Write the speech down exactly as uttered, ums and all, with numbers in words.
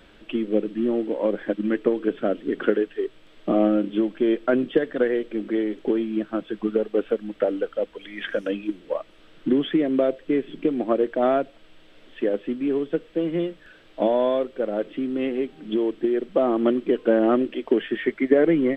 की वर्दियों और हेलमेटों के साथ ये खड़े थे, जो कि अनचेक रहे क्योंकि कोई यहाँ से गुजर बसर मुतल्लका पुलिस का नहीं हुआ। दूसरी अहम बात के इसके मुहर्रिकात सियासी भी हो सकते हैं और कराची में एक जो देरपा अमन के क़याम की कोशिशें की जा रही हैं